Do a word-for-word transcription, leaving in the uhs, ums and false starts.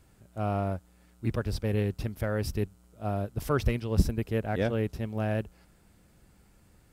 Uh, we participated. Tim Ferriss did uh, the first AngelList Syndicate. Actually, yeah. Tim led.